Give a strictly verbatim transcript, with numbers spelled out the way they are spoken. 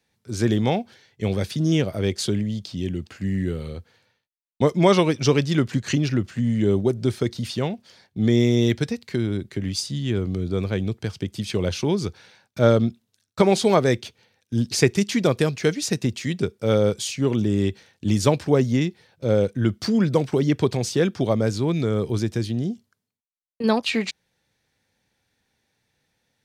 éléments. Et on va finir avec celui qui est le plus... Euh... Moi, moi j'aurais, j'aurais dit le plus cringe, le plus euh, what the fuckifiant, mais peut-être que, que Lucie euh, me donnera une autre perspective sur la chose. Euh, commençons avec cette étude interne. Tu as vu cette étude euh, sur les, les employés, euh, le pool d'employés potentiels pour Amazon euh, aux États-Unis ? Non, tu...